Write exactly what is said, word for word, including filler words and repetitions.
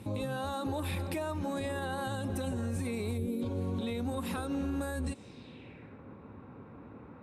يا محكم يا تنزيل لمحمد.